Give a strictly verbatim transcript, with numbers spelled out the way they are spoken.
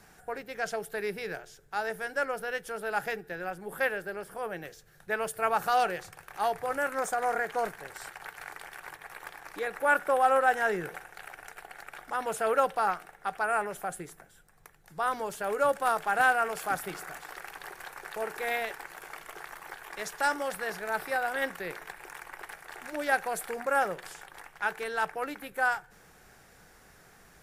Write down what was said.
Políticas austericidas, a defender los derechos de la gente, de las mujeres, de los jóvenes, de los trabajadores, a oponernos a los recortes. Y el cuarto valor añadido, vamos a Europa a parar a los fascistas. Vamos a Europa a parar a los fascistas. Porque estamos, desgraciadamente, muy acostumbrados a que en la política